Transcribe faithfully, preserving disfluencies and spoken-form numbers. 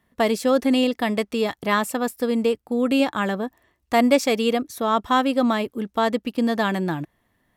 പരിശോധനയിൽ കണ്ടെത്തിയ രാസവസ്തുവിന്റെ കൂടിയ അളവ് തന്റെ ശരീരം സ്വാഭാവികമായി ഉൽപാദിപ്പിക്കുന്നതാണെന്നാണ്